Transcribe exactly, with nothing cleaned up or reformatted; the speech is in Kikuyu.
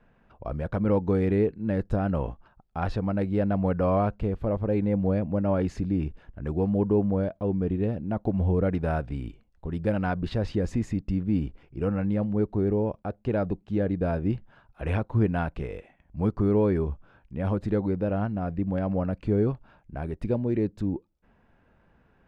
wa mĩaka mĩrongo ĩrĩ na ĩtano acemanagia na mwendwa wake barabara-inĩ ĩmwe mwena wa Eastleigh na nĩguo mũndũ ũmwe aumerire na kũmũhũra rithathi. Kũringana na mbica cia C C T V ironania mwĩkũĩrwo akĩrathũkia rithathi arĩ hakuhĩ nake. Mwĩkũĩrwo ũyũ nĩ ahotire gwĩthara na thimũ ya mwanake ũyũ na agĩtiga mũirĩtu